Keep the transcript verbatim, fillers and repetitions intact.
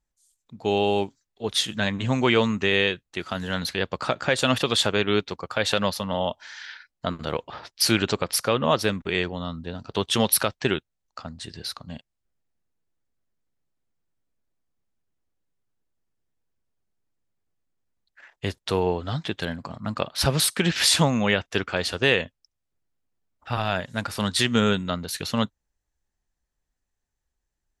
語をち、なんか日本語読んでっていう感じなんですけど、やっぱか会社の人と喋るとか、会社のその、なんだろう、ツールとか使うのは全部英語なんで、なんかどっちも使ってる感じですかね。えっと、なんて言ったらいいのかな。なんかサブスクリプションをやってる会社で、はい。なんかそのジムなんですけど、その